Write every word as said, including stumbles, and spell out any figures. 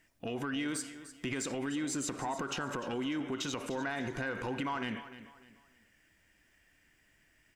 Overuse, because overuse is the proper term for O U, which is a format in competitive Pokemon, and